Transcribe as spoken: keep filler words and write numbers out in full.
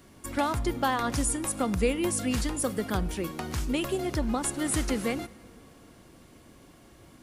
crafted by artisans from various regions of the country, making it a must-visit event